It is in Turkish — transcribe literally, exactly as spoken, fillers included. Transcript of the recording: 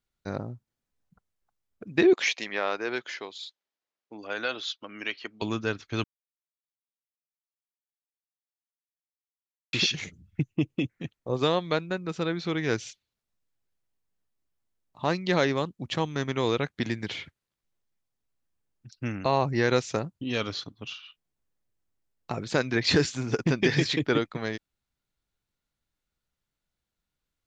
Ya. Deve kuşu diyeyim ya. Deve kuşu olsun. Vallahi helal olsun. Ben mürekkep balığı derdim ya da piş. O zaman benden de sana bir soru gelsin. Hangi hayvan uçan memeli olarak bilinir? Hmm. A. Yarasa. Yarısıdır. Abi sen direkt çözdün zaten. Diğer şıkları okumaya.